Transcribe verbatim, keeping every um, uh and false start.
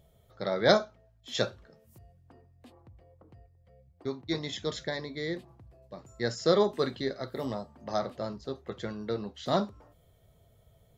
अकराव्या शतकात. योग्य निष्कर्ष काय निघेल? या सर्व परकीय आक्रमणात भारताचं प्रचंड नुकसान